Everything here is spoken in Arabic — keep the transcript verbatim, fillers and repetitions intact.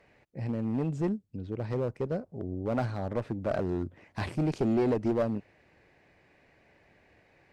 احنا ننزل نزوله حلوه كده، وانا هعرفك بقى ال... هحكي لك الليله دي بقى من